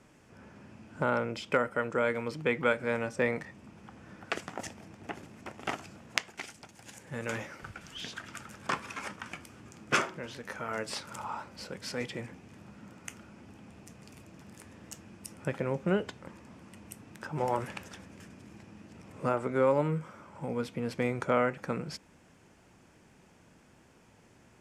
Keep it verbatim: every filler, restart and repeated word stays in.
And Dark Arm Dragon was big back then, I think. Anyway, there's the cards. Oh, so exciting. If I can open it. Come on. Lava Golem, always been his main card, comes